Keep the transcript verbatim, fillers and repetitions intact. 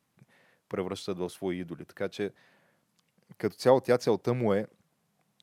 превръщат в свои идоли. Така че като цяло тя целта му е